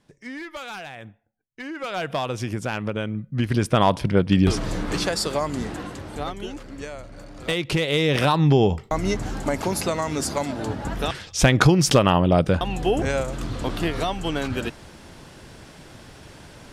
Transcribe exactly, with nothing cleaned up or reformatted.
Überall ein. Überall baut er sich jetzt ein bei den wie viel ist dein Outfit wert Videos. Ich heiße Rami. Rami? Ja. A K A Rambo. Rami, mein Künstlername ist Rambo. Ra Sein Künstlername, Leute. Rambo? Ja. Okay, Rambo nennen wir dich.